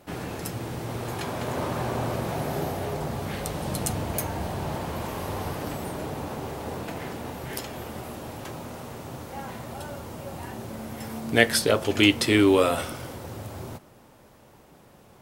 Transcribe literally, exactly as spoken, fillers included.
Next step will be to uh,